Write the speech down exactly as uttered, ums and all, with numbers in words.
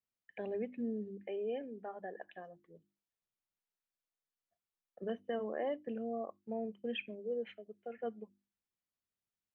أغلبية الأيام بقعد على الأكل على طول. بس أوقات اللي هو ماما متكونش موجودة فبضطر أطبخ.